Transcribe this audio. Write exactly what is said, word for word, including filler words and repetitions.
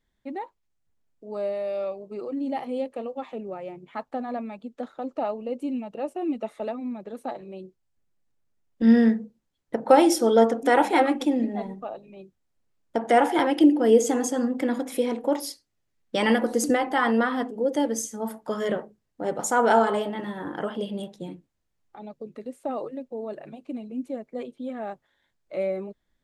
كده. و- وبيقول لي لا هي كلغة حلوة يعني، حتى انا لما جيت دخلت اولادي المدرسة مدخلاهم مدرسة الماني. امم. طب كويس والله. طب في تعرفي مدارس اماكن فيها لغة الماني. طب تعرفي اماكن كويسة مثلا ممكن اخد فيها الكورس؟ يعني انا كنت بصي سمعت عن معهد جوتا بس هو في القاهرة، وهيبقى صعب قوي عليا ان انا اروح لهناك يعني. انا كنت لسه هقولك، هو الاماكن اللي انت هتلاقي فيها آه،